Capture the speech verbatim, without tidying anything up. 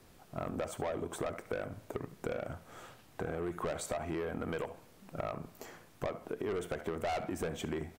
Um, that's why it looks like the, the, the, the requests are here in the middle. Um, but irrespective of that, essentially